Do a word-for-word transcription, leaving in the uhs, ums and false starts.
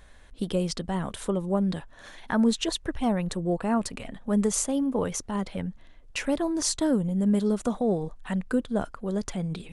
He gazed about, full of wonder, and was just preparing to walk out again when the same voice bade him, "Tread on the stone in the middle of the hall, and good luck will attend you."